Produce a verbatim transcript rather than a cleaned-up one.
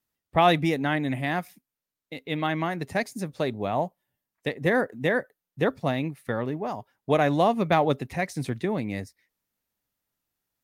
probably be at nine and a half. In my mind, the Texans have played well. They're they're they're playing fairly well. What I love about what the Texans are doing is